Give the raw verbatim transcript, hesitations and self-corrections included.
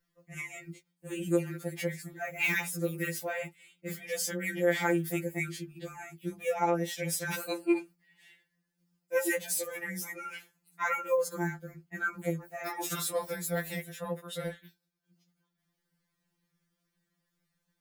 And when you go to the Matrix, and like, it has to go this way. If you just surrender how you think a thing should be done, you'll be a lot less stressed out. That's it, just surrender. He's like, I don't know what's going to happen, and I'm okay with that. I don't stress about things that I can't control, per se.